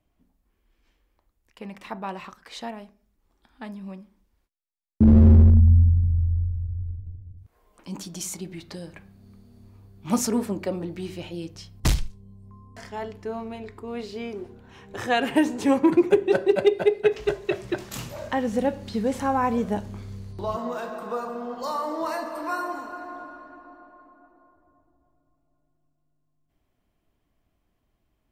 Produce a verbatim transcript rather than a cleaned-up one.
كأنك تحب على حقك الشرعي. هاني هوني انتي ديستريبيوتور مصروف نكمل بيه في حياتي. دخلتوا من الكوجينة خرجتوا من أرض ربي واسعة وعريضة. الله أكبر الله أكبر.